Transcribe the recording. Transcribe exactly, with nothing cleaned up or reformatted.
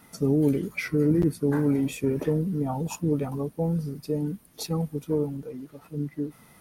子物理是粒子物理学中描述两个光子间相互作用的一个分支。